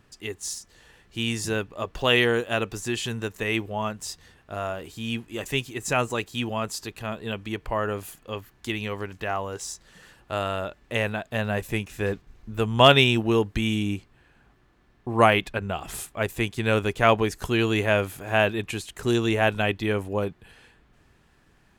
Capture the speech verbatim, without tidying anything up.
it's he's a, a player at a position that they want. Uh, he, I think it sounds like he wants to you know be a part of, of getting over to Dallas, uh, and and I think that the money will be right enough. I think you know the Cowboys clearly have had interest, clearly had an idea of what